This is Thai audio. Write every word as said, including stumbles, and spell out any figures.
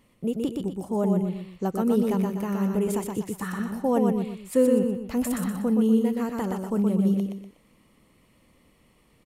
นิติบุคคลแล้วก็มีกรรมการบริษัทอีกสามคนซึ่งทั้งสามคนนี้นะคะแต่ละคนเนี่ยมี